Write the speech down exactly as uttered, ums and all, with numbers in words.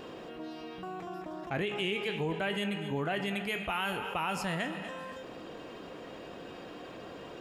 अरे एक घोड़ा जिन घोड़ा जिनके पास पास है